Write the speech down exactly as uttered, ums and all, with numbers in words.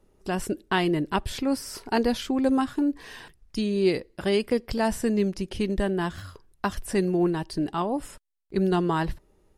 Klassen einen Abschluss an der Schule machen. Die Regelklasse nimmt die Kinder nach achtzehn Monaten auf. Im Normalfall